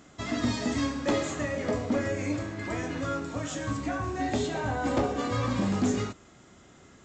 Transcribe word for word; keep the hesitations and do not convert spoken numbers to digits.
They stay away when the pushers come.